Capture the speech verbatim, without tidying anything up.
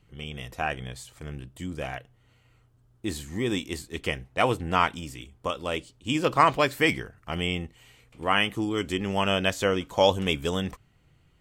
main antagonists, for them to do that is really, is again, that was not easy. But, like, he's a complex figure. I mean, Ryan Coogler didn't want to necessarily call him a villain.